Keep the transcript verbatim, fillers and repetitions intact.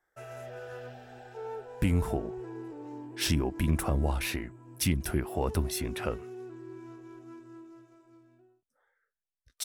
冰湖是由冰川洼石进退活动形成，